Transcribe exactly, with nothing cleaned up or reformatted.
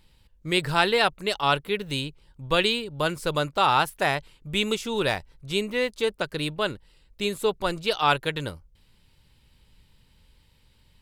मेघालय अपने ऑर्किड दी बड़ी बन्न-सबन्नता आस्तै बी मश्हूर ऐ, जिं'दे च तकरीबन तिन सौ पंजी ऑर्किड न।